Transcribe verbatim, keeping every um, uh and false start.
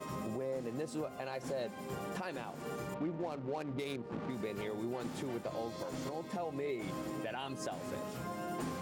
win, and this is what, and I said, timeout. We won one game for Cuban here. We won two with the Oak Folks. Don't tell me that I'm selfish.